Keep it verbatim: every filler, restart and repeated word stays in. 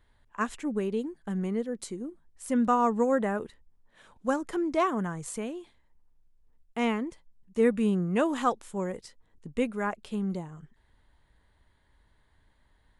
After waiting a minute or two, Simba roared out, "Welcome down, I say!" And, there being no help for it, the big rat came down.